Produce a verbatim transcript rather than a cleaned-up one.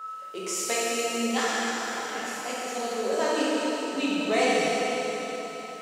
expecting nothing. Expecting someone to do it. It's like we, we ready.